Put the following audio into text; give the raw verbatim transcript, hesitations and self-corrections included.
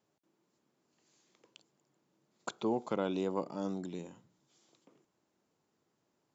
кто королева англии